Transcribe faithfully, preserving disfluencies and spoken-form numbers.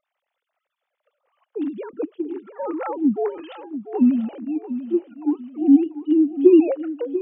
Я бы тебе сказал больше, у меня есть искусственный интеллект.